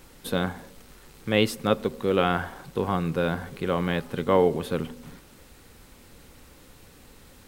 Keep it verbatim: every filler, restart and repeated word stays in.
meist natuke üle tuhande kilomeetri kaugusel.